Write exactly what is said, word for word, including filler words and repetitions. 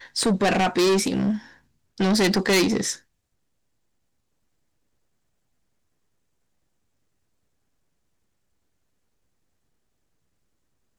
súper rapidísimo. No sé, ¿tú qué dices?